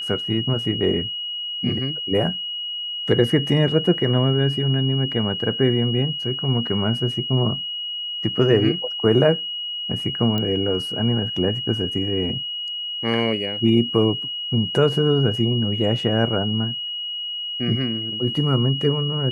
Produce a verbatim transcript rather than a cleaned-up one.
exorcismo así de, y de Ujú. pelea. Pero es que tiene rato que no me veo así un anime que me atrape bien, bien. Soy como que más así como tipo de Ujú. vieja escuela, así como de los animes clásicos, así de Oh, ya. K-pop, todos esos así, Nuyasha, Ranma. Y Ujú, ujú. últimamente uno